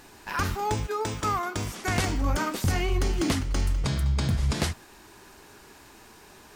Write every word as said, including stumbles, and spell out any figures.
I hope you understand what I'm saying to you.